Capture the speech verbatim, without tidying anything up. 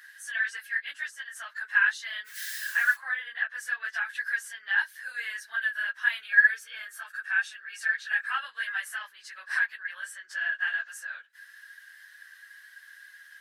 Listeners, if you're interested in self-compassion, I recorded an episode with Doctor Kristin Neff, who is one of the pioneers in self-compassion research, and I probably myself need to go back and re-listen to that episode.